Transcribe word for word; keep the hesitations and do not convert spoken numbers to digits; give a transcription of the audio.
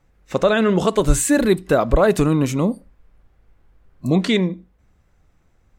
فطلع انه المخطط السري بتاع برايتون انه شنو ممكن